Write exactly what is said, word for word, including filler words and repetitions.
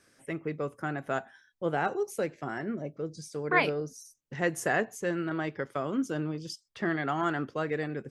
I think we both kind of thought, well, that looks like fun. Like we'll just order right. those headsets and the microphones and we just turn it on and plug it into the